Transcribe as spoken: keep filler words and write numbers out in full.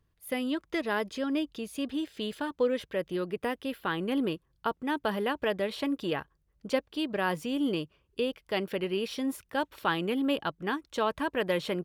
संयुक्त राज्यों ने किसी भी फ़ीफ़ा पुरुष प्रतियोगिता के फ़ाइनल में अपना पहला प्रदर्शन किया, जबकि ब्राज़ील ने एक कन्फ़ेडरेशंस कप फ़ाइनल में अपना चौथा प्रदर्शन